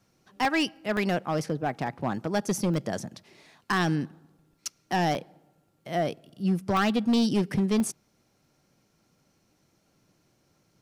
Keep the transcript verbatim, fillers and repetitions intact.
Every every note always goes back to Act One, but let's assume it doesn't. Um, uh, uh, you've blinded me, you've convinced